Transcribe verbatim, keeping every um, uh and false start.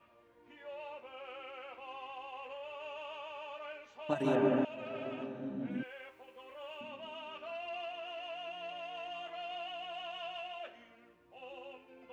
Maria.